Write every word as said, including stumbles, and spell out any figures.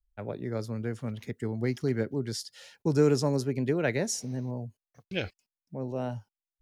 what you guys want to do, if we want to keep doing weekly, but we'll just we'll do it as long as we can do it, I guess, and then we'll yeah we'll uh,